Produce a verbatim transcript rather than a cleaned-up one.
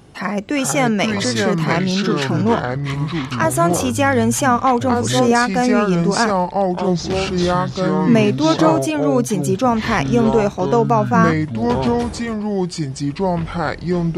台兑现美支持台民主承诺。阿桑奇家人向澳政府施压干预引渡案。美多州进入紧急状态，应对猴痘爆发。美多州进入紧急状态，应对